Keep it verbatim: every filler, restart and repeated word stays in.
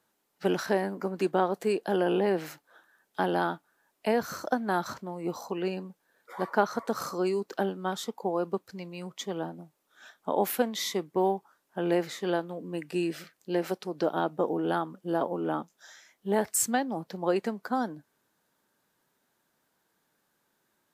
ולכן גם דיברתי על הלב, על איך אנחנו יכולים לקחת אחריות על מה שקורה בפנימיות שלנו, האופן שבו הלב שלנו מגיב, לב התודעה בעולם, לעולם, לעצמנו. אתם ראיתם כאן,